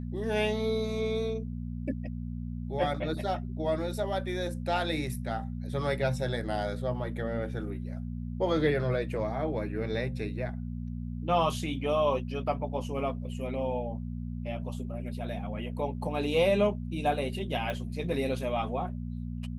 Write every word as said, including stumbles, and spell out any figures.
Cuando esa, cuando esa batida está lista, eso no hay que hacerle nada, eso vamos hay que bebérselo y ya. Porque es que yo no le echo agua, yo le leche y ya. No, sí, yo, yo tampoco suelo, suelo eh, acostumbrarme a echarle agua. Yo con, con el hielo y la leche ya es suficiente, el hielo se va a aguar.